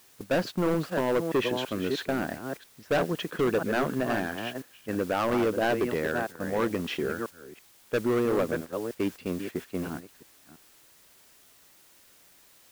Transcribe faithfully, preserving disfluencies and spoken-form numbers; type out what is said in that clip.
The best known fall of fishes from the sky is that which occurred at Mountain Ash in the valley of Aberdare, Morganshire, February eleventh, eighteen fifty-nine.